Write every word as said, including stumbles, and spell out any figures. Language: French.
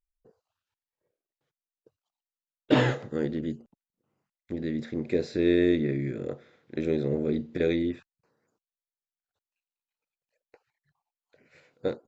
Ouais, des vit- il y a des vitrines cassées, il y a eu. euh, les gens ils ont envahi le périph'. Ah.